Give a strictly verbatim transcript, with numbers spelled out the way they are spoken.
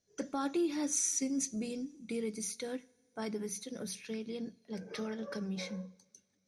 The party has since been deregistered by the Western Australian Electoral Commission.